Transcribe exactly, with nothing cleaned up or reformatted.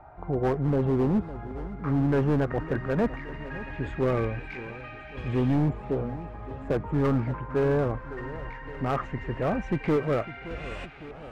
pour imaginer Vénus. Ou imaginer n'importe quelle planète, que ce soit euh, Vénus, euh, Saturne, Jupiter, Mars, et cetera. C'est que, voilà,